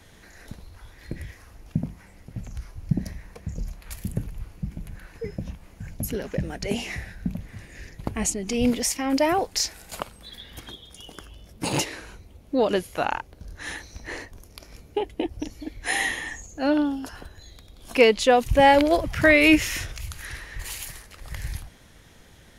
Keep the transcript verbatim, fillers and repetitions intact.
It's a little bit muddy, as Nadine just found out. What is that? Oh, good job there, waterproof.